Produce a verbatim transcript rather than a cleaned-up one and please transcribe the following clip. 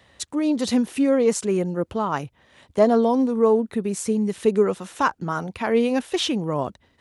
screamed at him furiously in reply. Then along the road could be seen the figure of a fat man carrying a fishing rod.